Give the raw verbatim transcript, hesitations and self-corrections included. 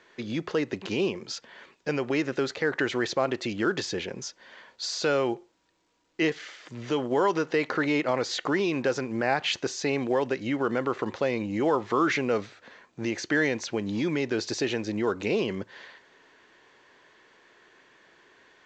You played the games and the way that those characters responded to your decisions. So if the world that they create on a screen doesn't match the same world that you remember from playing your version of the experience when you made those decisions in your game,